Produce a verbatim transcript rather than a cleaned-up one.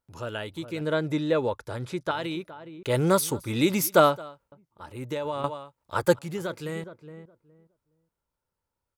भलायकी केंद्रान दिल्ल्या वखदांची तारीख केन्ना सोंपिल्ली दिसता. आरे देवा, आतां कितें जातलें?